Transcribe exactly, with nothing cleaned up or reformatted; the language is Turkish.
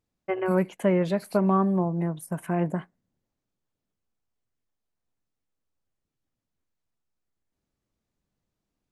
Ne vakit ayıracak zamanın olmuyor bu sefer de.